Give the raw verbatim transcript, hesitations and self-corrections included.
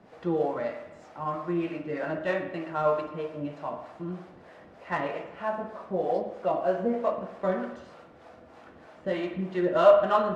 adore it. I really do, and I don't think I will be taking it off. Okay, it has of course got a zip up the front, so you can do it up, and on the